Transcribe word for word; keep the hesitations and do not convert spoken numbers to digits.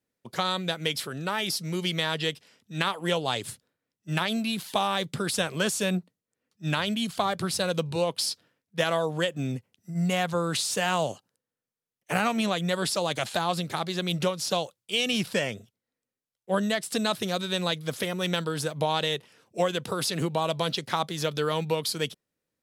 com that makes for nice movie magic, not real life. ninety-five percent, listen, ninety-five percent of the books that are written never sell. And I don't mean like never sell like a thousand copies. I mean, don't sell anything or next to nothing other than like the family members that bought it or the person who bought a bunch of copies of their own book so they